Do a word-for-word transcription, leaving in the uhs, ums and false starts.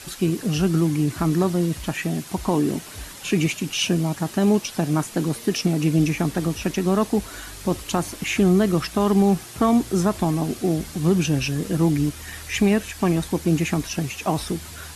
polskiej żeglugi handlowej w czasie pokoju. trzydzieści trzy lata temu, czternastego stycznia tysiąc dziewięćset dziewięćdziesiątego trzeciego roku, podczas silnego sztormu prom zatonął u wybrzeży Rugi. Śmierć poniosło pięćdziesiąt sześć osób.